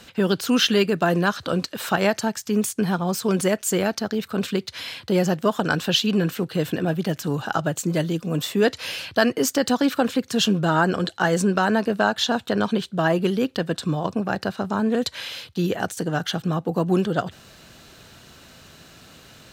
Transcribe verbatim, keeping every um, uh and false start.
höhere Zuschläge bei Nacht- und Feiertagsdiensten herausholen. Sehr zäher Tarifkonflikt, der ja seit Wochen an verschiedenen Flughäfen immer wieder zu Arbeitsniederlegungen führt. Dann ist der Tarifkonflikt zwischen Bahn- und Eisenbahnergewerkschaft ja noch nicht beigelegt. Der wird morgen weiter verwandelt. Die Ärztegewerkschaft Marburger Bund oder auch